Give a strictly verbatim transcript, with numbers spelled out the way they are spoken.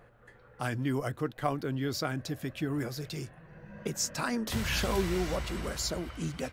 I knew I could count on your scientific curiosity. It's time to show you what you were so eager